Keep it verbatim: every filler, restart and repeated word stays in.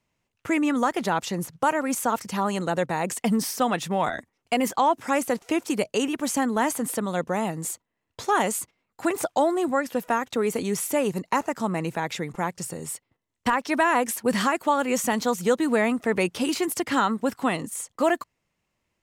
premium luggage options, buttery soft Italian leather bags, and so much more. And is all priced at fifty to eighty percent less than similar brands. Plus, Quince only works with factories that use safe and ethical manufacturing practices. Pack your bags with high-quality essentials you'll be wearing for vacations to come with Quince. Go to